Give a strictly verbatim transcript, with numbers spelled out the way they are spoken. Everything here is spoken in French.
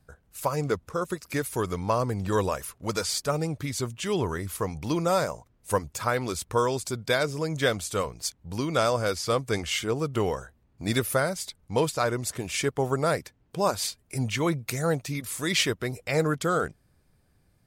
Find the perfect gift for the mom in your life with a stunning piece of jewelry from Blue Nile. From timeless pearls to dazzling gemstones, Blue Nile has something she'll adore. Need it fast? Most items can ship overnight. Plus, enjoy guaranteed free shipping and return.